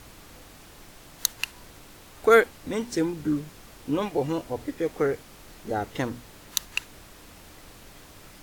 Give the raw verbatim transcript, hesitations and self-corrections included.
Kor ne nkyɛm du no bɔ ho ɔpepɛ kor yɛ apem.